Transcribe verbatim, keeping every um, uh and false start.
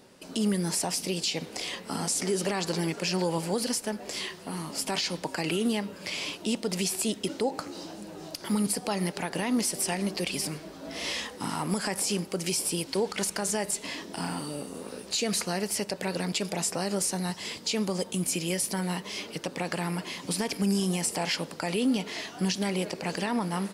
Именно со встречи с гражданами пожилого возраста, старшего поколения и подвести итог муниципальной программе «Социальный туризм». Мы хотим подвести итог, рассказать, чем славится эта программа, чем прославилась она, чем была интересна она, эта программа, узнать мнение старшего поколения, нужна ли эта программа нам